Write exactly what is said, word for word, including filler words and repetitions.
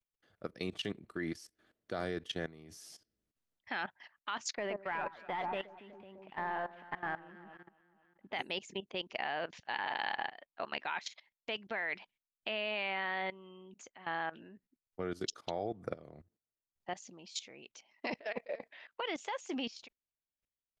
of ancient Greece, Diogenes. Huh. Oscar the Grouch. That makes me think of. Um, that makes me think of. Uh, oh my gosh, Big Bird. And um, what is it called though? Sesame Street. What is Sesame Street?